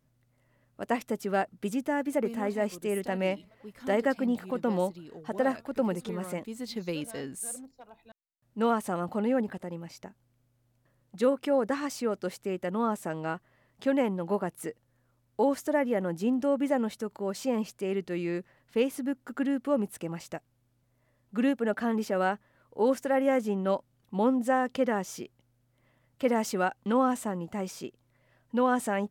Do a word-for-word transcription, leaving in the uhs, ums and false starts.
私たちはビジタービザで滞在しているため、大学に行くことも働くこともできません。ノアさんはこのように語りました。状況を打破しようとしていたノアさんが去年のごがつ、オーストラリアの人道ビザの取得を支援しているというフェイスブックグループを見つけました。グループの管理者はオーストラリア人のモンザー・ケダー氏。ケダー氏はノアさんに対し、ノアさん一